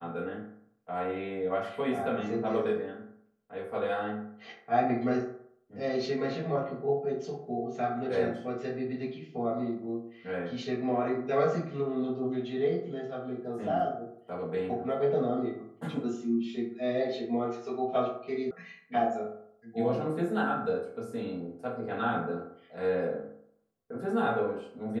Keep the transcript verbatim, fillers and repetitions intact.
nada, né? Aí eu acho que foi isso ah, também, não tava bebendo. Aí eu falei, ai... Ai, amigo, mas... É, chega, mas chega uma hora que o corpo pede socorro, sabe? Não adianta, é. Pode ser a bebida que for, amigo. É. Que chega uma hora, então assim, que não, não dormiu direito, né? Você tava meio cansado. Sim, tava bem. O corpo não aguenta não, amigo. Tipo assim, chega, é, chega uma hora que seu corpo fala, tipo, querido, casa. E hoje eu não fiz nada, tipo assim, sabe o que é nada? É, eu não fiz nada hoje, não vi